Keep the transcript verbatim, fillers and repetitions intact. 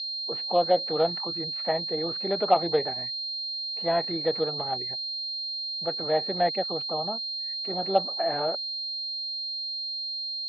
उसको अगर तुरंत कुछ इंस्टेंट चाहिए उसके लिए तो काफ़ी बेटर है कि हाँ ठीक है तुरंत मँगा लिया। बट वैसे मैं क्या सोचता हूँ ना कि मतलब अ